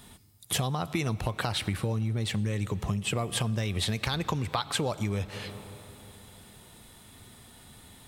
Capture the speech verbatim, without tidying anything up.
Tom, I've been on podcasts before and you've made some really good points about Tom Davies, and it kind of comes back to what you were